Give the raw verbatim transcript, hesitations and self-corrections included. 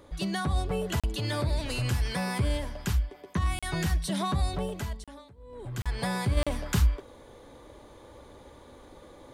You know me like you know me, nah, nah, yeah. I am not your homie, not your homie, nah, nah, yeah.